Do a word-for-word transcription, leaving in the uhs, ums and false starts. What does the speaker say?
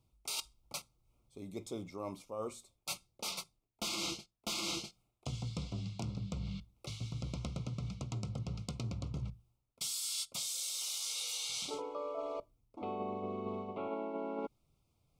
So you get to the drums first.